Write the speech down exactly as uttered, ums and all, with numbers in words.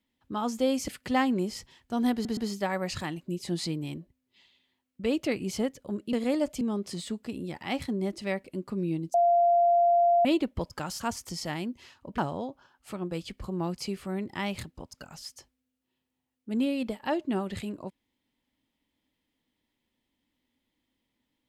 Maar als deze klein is, dan hebben ze daar waarschijnlijk niet zo'n zin in. Beter is het om relatief iemand te zoeken in je eigen netwerk en community. Mede-podcastgasten zijn op wel voor een beetje promotie voor hun eigen podcast. Wanneer je de uitnodiging op